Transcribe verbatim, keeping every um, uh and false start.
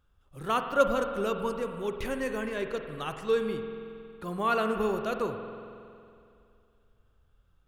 रात्रभर क्लबमध्ये मोठ्याने गाणी ऐकत नाचलोय मी. कमाल अनुभव होता तो.